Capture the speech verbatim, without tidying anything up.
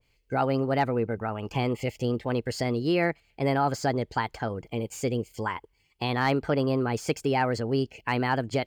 growing whatever we were growing, ten, fifteen, twenty percent a year, and then all of a sudden it plateaued and it's sitting flat. And I'm putting in my sixty hours a week. I'm out of jet